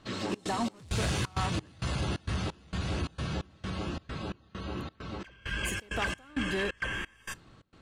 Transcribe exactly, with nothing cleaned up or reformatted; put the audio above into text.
down votre âme. C'est important de